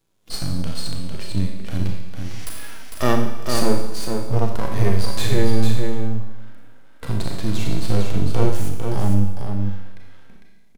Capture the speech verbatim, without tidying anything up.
Sounder, sounder, penny, penny, penny. Um, so, so what I've got here is two, two contact instruments, both, both, um, um,